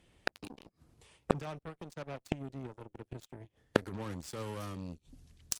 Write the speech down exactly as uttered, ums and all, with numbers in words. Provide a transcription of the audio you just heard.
And Don Perkins, how about T U D, a little bit of history? Good morning. So um,